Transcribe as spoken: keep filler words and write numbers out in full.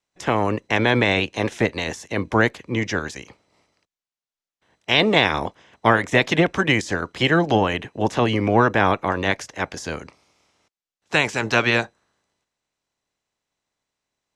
Tone M M A and Fitness in Brick, New Jersey. And now, our executive producer, Peter Lloyd, will tell you more about our next episode. Thanks, M W.